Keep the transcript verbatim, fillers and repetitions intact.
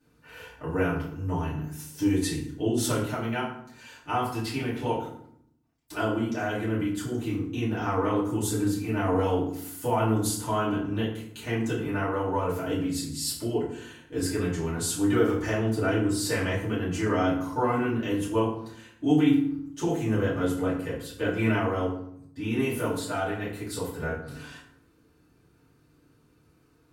around nine thirty. Also coming up after ten o'clock, uh, we are going to be talking N R L. Of course, it is N R L finals time. Nick Campton, N R L writer for A B C Sport, is going to join us. We do have a panel today with Sam Ackerman and Gerard Cronin as well. We'll be talking about those Black Caps, about the N R L, the N F L starting. That kicks off today.